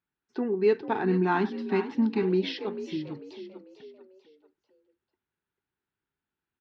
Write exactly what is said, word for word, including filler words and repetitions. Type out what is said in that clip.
wird bei einem leicht fetten Gemisch erzielt.